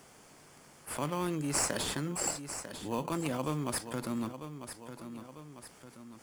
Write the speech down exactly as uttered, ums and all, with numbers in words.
Following these sessions, work on the album was put on a